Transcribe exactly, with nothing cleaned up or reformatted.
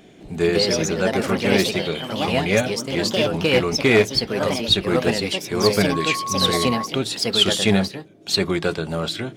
네, Секретарь Joystick, Румыния este un pilon cheie al securității europene. Deci, noi toți susținem securitatea noastră